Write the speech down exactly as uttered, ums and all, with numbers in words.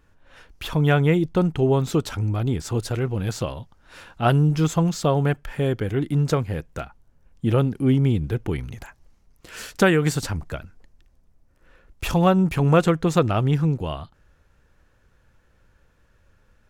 평양에 있던 도원수 장만이 서찰을 보내서 안주성 싸움의 패배를 인정했다, 이런 의미인 듯 보입니다. 자, 여기서 잠깐 평안 병마절도사 남이흥과